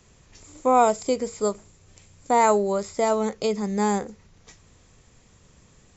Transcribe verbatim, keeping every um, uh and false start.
four six five seven eight nine